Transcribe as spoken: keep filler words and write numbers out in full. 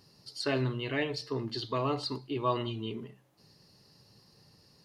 социальным неравенством, дисбалансом и волнениями.